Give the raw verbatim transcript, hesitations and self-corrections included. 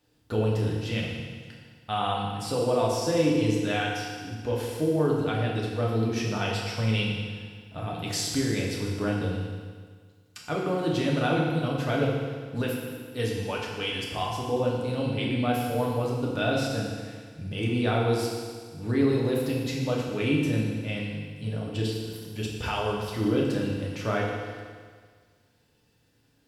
going to the gym. Um, so what I'll say is that before I had this revolutionized training uh, experience with Brendan, I would go to the gym and I would, you know, try to lift as much weight as possible. And, you know, maybe my form wasn't the best, and maybe I was really lifting too much weight and, and you know, just just powered through it and, and tried